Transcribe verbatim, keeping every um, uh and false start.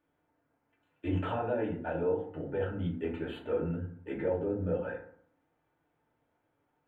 Il travaille alors pour Bernie Ecclestone et Gordon Murray.